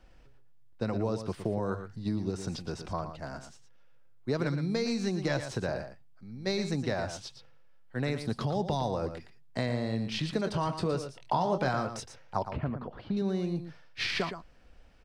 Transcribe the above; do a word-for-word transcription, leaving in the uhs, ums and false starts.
than it was before you listened to this podcast. We have an amazing guest today. Amazing guest. Her name's Nicole Bollig, and she's going to talk to us all about alchemical healing, sh-